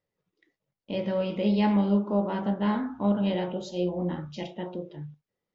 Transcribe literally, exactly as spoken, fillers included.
Edo ideia moduko bat da hor geratu zaiguna, txertatuta.